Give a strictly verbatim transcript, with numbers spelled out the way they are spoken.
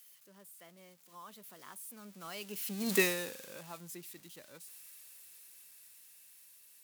Du hast deine Branche verlassen und neue Gefilde haben sich für dich eröffnet.